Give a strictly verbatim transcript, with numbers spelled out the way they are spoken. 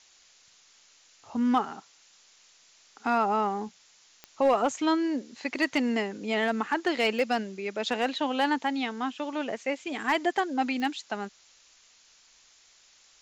هم اه اه هو اصلا فكرة ان يعني لما حد غالبا بيبقى شغال شغلانة تانية مع شغله الاساسي عادة ما بينامش تمن